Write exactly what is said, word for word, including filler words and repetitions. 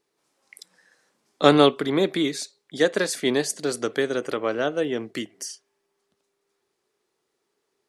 En el primer pis hi ha tres finestres de pedra treballada i ampits.